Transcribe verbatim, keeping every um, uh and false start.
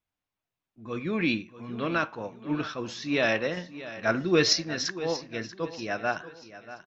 Goiuri-Ondonako ur-jauzia ere galdu ezinezko geltokia da.